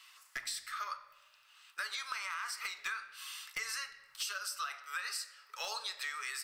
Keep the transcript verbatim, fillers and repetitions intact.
Xcode. Now you may ask, hey dude, is it just like this? All you do is